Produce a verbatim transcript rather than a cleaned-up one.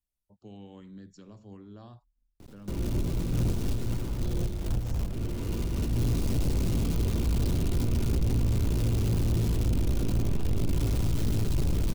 un po' in mezzo alla folla, però mi